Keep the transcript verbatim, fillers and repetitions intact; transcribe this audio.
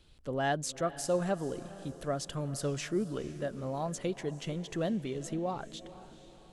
The lad struck so heavily, he thrust home so shrewdly, that Milon's hatred changed to envy as he watched.